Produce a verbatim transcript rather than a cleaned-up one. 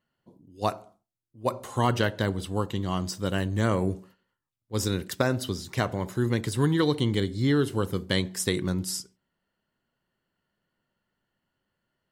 what what project I was working on so that I know, was it an expense, was it capital improvement? Because when you're looking at a year's worth of bank statements,